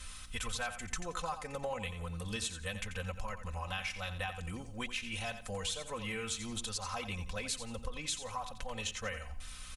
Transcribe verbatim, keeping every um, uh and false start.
It was after two o'clock in the morning when the lizard entered an apartment on Ashland Avenue, which he had for several years used as a hiding place when the police were hot upon his trail.